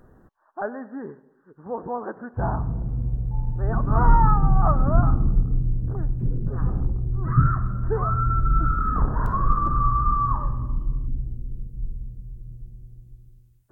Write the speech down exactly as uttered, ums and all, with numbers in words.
Allez-y, je vous rejoindrai plus tard. Merde.